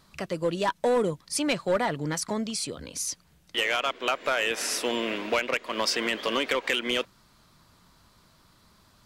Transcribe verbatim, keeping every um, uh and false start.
categoría oro, si mejora algunas condiciones. Llegar a plata es un buen reconocimiento, ¿no? Y creo que el mío